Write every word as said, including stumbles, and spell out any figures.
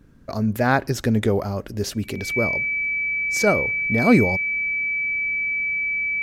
on that is going to go out this weekend as well. So now you all